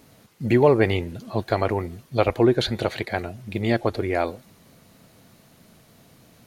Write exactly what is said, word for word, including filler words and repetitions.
Viu al Benín, el Camerun, la República Centreafricana, Guinea Equatorial.